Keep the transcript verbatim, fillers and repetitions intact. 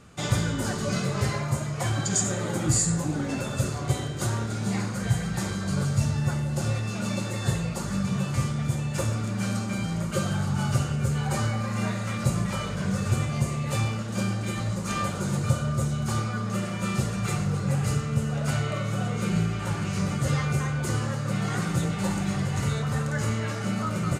Just let it be small enough.